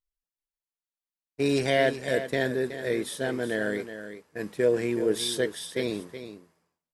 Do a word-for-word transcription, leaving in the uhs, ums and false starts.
He had attended a seminary until he was sixteen.